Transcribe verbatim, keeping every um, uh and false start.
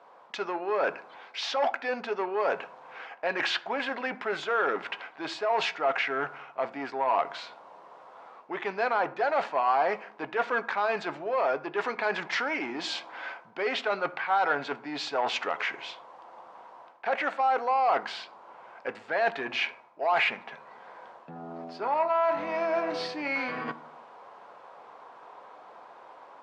to the wood, soaked into the wood, and exquisitely preserved the cell structure of these logs. We can then identify the different kinds of wood, the different kinds of trees, based on the patterns of these cell structures. Petrified logs, Advantage, Washington. It's all out here to see.